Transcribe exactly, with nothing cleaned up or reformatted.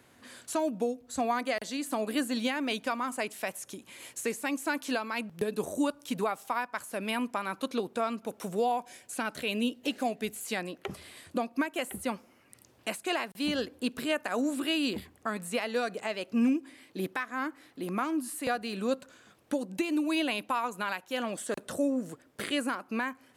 sont beaux, sont engagés, sont résilients, mais ils commencent à être fatigués. C'est cinq cents kilomètres de route qu'ils doivent faire par semaine pendant toute l'automne pour pouvoir s'entraîner et compétitionner. Donc, ma question, est-ce que la Ville est prête à ouvrir un dialogue avec nous, les parents, les membres du C A des Loutres, pour dénouer l'impasse dans laquelle on se trouve présentement